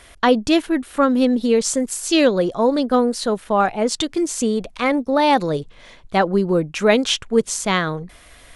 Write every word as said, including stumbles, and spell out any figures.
I differed from him here sincerely, only going so far as to concede, and gladly, that we were drenched with sound.